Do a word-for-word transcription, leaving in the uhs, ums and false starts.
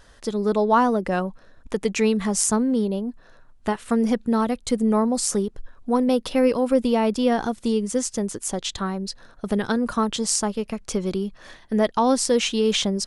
a little while ago that the dream has some meaning, that from the hypnotic to the normal sleep, one may carry over the idea of the existence at such times of an unconscious psychic activity, and that all associations